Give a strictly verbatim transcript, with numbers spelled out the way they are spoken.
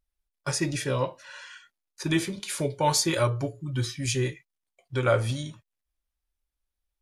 assez différents. C'est des films qui font penser à beaucoup de sujets de la vie